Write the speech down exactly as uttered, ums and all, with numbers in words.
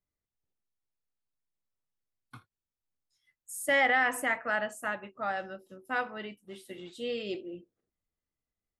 Será se a Clara sabe qual é o meu filme favorito do Estúdio Ghibli?